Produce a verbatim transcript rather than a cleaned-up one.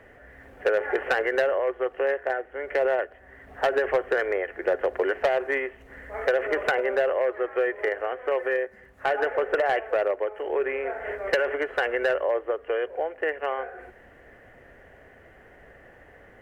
ترافیک سنگین در آزادراه قزوین کرج حد فاصله مهرگوله تا پل فردیس. ترافیک سنگین در آزادراه تهران ساوه حد فاصله اکبرآباد تا اورین. ترافیک سنگین در آزادراه قم تهران